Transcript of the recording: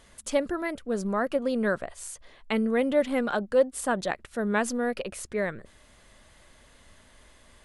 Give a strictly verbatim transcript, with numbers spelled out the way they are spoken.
temperament was markedly nervous, and rendered him a good subject for mesmeric experiments.